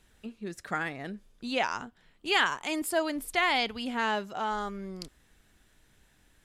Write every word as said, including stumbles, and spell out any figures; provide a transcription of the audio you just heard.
He was crying. Yeah. Yeah. And so instead we have um